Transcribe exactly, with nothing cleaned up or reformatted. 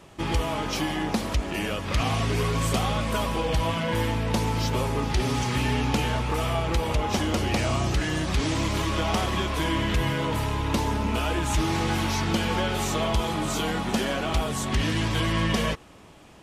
Ночи я отправлюсь за тобой, чтобы путь мне не пророчил. Я приду туда, где ты нарисуешь в небе солнце, где распитые